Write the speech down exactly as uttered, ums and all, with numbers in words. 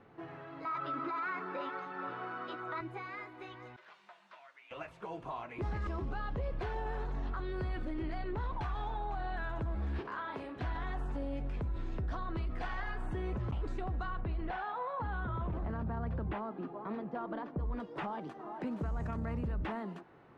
Life in plastic, it's fantastic. Let's go party. Not your Barbie girl, I'm living in my own world. I am plastic, call me classic. Ain't your Barbie, no. And I'm bad like the Barbie. I'm a doll, but I still wanna party. Pink felt like I'm ready to bend.